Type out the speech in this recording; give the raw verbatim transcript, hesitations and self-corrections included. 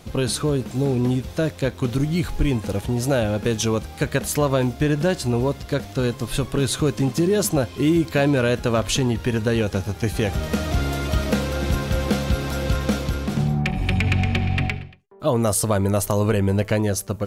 происходит, ну, не так, как у других принтеров. Не знаю, опять же, вот как это словами передать, но вот как-то это все происходит интересно, и камера это вообще не передает, этот эффект. А у нас с вами настало время наконец-то